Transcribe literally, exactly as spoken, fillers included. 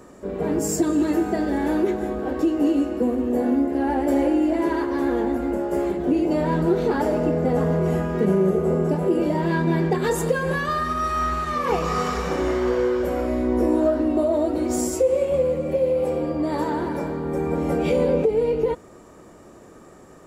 Pansamantalang paghingi ko ng kalayaan, minamahal kita, pero kailangan taas kamay. Huwag mong isipin na hindi ka